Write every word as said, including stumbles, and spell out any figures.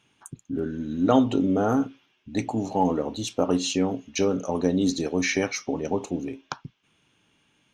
Le lendemain, découvrant leur disparition, John organise des recherches pour les retrouver.